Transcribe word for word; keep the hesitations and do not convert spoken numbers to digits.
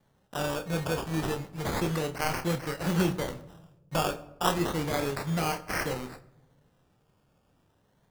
uh, than just using the single password for everything. But obviously that is not safe.